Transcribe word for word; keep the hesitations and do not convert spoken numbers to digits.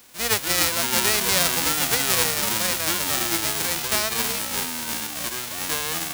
Dire che l'Accademia, come sapete, ormai è nata da trenta anni,